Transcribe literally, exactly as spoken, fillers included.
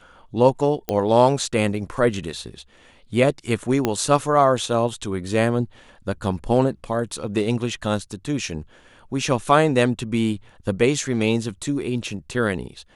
local or long-standing prejudices. Yet, if we will suffer ourselves to examine the component parts of the English Constitution, we shall find them to be the base remains of two ancient tyrannies,